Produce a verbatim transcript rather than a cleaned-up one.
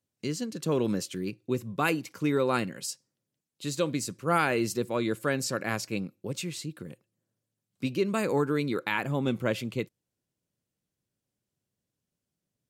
isn't a total mystery with bite clear aligners. Just don't be surprised if all your friends start asking, what's your secret? Begin by ordering your at-home impression kit